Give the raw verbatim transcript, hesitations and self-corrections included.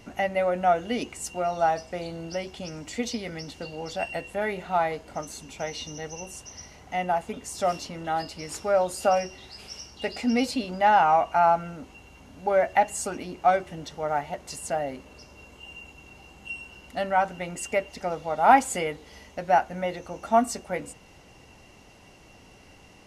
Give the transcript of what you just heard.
and there were no leaks. Well, they've been leaking tritium into the water at very high concentration levels, and I think strontium ninety as well. So the committee now um, were absolutely open to what I had to say. And rather being sceptical of what I said about the medical consequence,